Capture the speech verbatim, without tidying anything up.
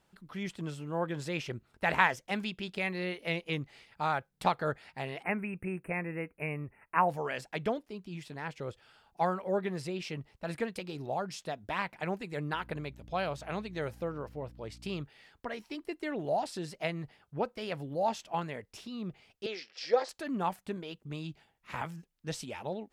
Houston is an organization that has M V P candidate in, in uh, Tucker and an M V P candidate in Alvarez. I don't think the Houston Astros are an organization that is going to take a large step back. I don't think they're not going to make the playoffs. I don't think they're a third or a fourth place team, but I think that their losses and what they have lost on their team is just enough to make me have the Seattle